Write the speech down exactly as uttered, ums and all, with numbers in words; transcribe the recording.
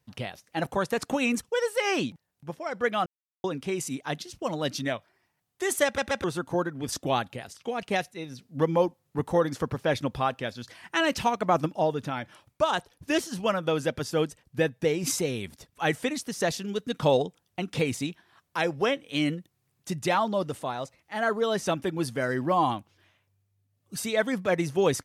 Cast. And of course, that's Queens with a Z. Before I bring on Will and Casey, I just want to let you know, this episode was recorded with Squadcast. Squadcast is remote recordings for professional podcasters, and I talk about them all the time. But this is one of those episodes that they saved. I finished the session with Nicole and Casey. I went in to download the files, and I realized something was very wrong. See, everybody's voice